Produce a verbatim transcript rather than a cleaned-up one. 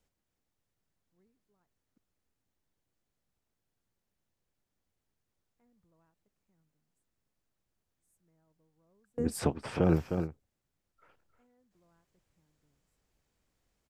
breathe light, and blow out the candles. Smell the roses بالضبط فعلا فعلا and blow out the candles.